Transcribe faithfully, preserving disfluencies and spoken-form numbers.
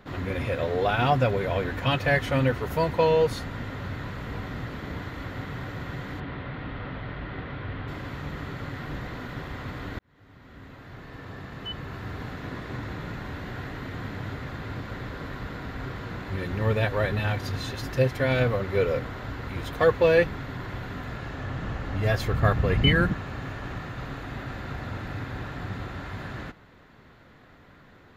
I'm going to hit allow. That way all your contacts are on there for phone calls. I'm going to ignore that right now because it's just a test drive. I'm going to go to use CarPlay. Yes for CarPlay here.